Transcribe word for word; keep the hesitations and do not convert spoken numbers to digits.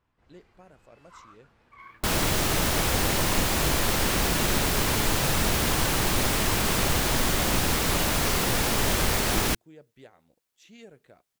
Le parafarmacie in cui abbiamo circa